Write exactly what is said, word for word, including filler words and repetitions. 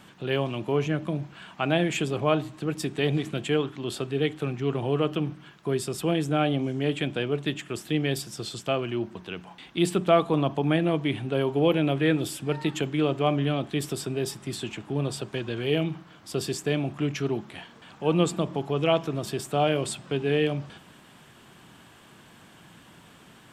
Leonom Kožnjakom, a najviše zahvaliti tvrtci Tehnik na čelu sa direktorom Đurom Horvatom, koji sa svojim znanjem i umijećem taj vrtić kroz tri mjeseca su stavili u upotrebu. Isto tako napomenuo bih da je ugovorena vrijednost vrtića bila dva milijuna tristo sedamdeset tisuća kuna sa pe de veom sa sistemom ključ u ruke. Odnosno, po kvadratu nas je stajao sa pe de veom